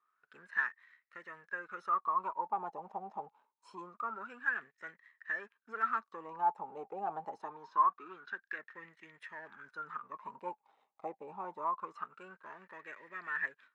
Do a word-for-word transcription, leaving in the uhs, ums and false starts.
檢查，佢仲對佢所講嘅奧巴馬總統同前國務卿克林頓喺伊拉克、敘利亞同利比亞問題上面所表現出嘅判斷錯誤進行咗抨擊。佢避開咗佢曾經講過嘅奧巴馬係